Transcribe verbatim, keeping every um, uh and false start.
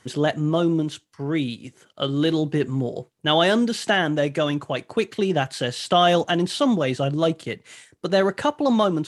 is let moments breathe a little bit more. Now, I understand they're going quite quickly. That's their style. And in some ways, I like it. But there are a couple of moments